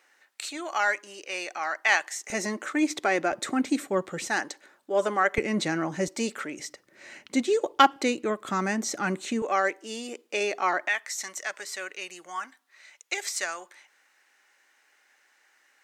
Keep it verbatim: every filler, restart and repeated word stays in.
Q R E A R X has increased by about twenty-four percent, while the market in general has decreased. Did you update your comments on Q R E A R X since episode eighty-one? If so,